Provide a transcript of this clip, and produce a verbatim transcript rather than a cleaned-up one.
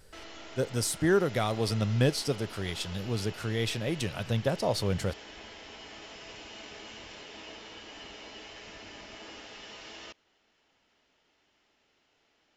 The, the Spirit of God was in the midst of the creation. It was the creation agent. I think that's also interesting.